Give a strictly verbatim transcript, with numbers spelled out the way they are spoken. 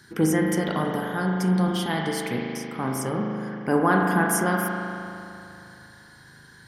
presented on the Huntingdonshire District Council by one councillor